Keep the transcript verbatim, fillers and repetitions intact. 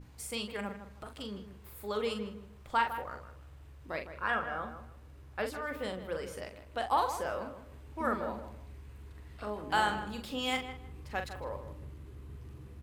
sink. You're on a fucking floating platform. Right. I don't know. I just remember feeling really sick. But also, horrible. Oh, no. Um, you can't touch coral.